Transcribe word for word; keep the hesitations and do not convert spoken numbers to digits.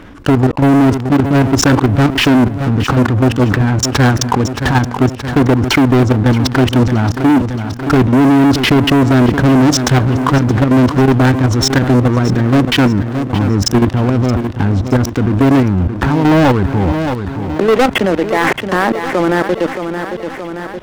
Over almost forty-five percent reduction of the controversial gas tax was tax was triggered three days of demonstrations last week. Trade unions, churches, and economists have described the government rollback as a step in the right direction. Others see it, however, as just the beginning. Our Law Report. The reduction of the gas tax from an average of from an average of from an average